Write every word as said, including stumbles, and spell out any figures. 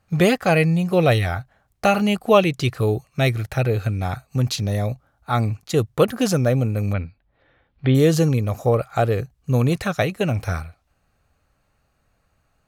बे कारेन्टनि गलाया तारनि क्वालिटिखौ नायग्रोथारो होन्ना मोन्थिनायाव आं जोबोद गोजोन्नाय मोनदोंमोन। बेयो जोंनि नखर आरो न'नि थाखाय गोनांथार।